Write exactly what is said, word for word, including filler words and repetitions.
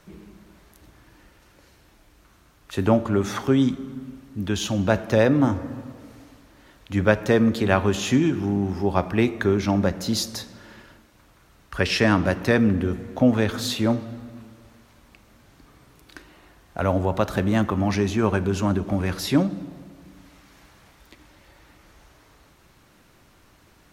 C'est donc le fruit de son baptême, du baptême qu'il a reçu. Vous vous rappelez que Jean-Baptiste prêchait un baptême de conversion. Alors on ne voit pas très bien comment Jésus aurait besoin de conversion.